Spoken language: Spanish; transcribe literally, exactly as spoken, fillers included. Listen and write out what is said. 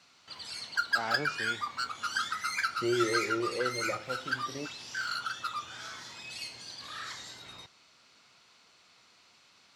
Ah, eso sí. Sí, en el Assassin's Creed.